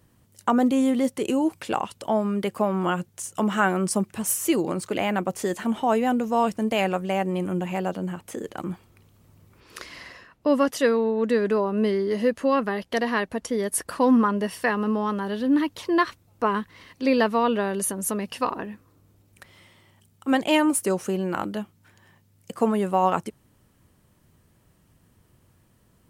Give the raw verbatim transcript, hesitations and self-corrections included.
Ja, men det är ju lite oklart om det kommer att, om han som person skulle ena partiet. Han har ju ändå varit en del av ledningen under hela den här tiden. Och vad tror du då, My? Hur påverkar det här partiets kommande fem månader, den här knappa lilla valrörelsen som är kvar? Men en stor skillnad kommer ju vara att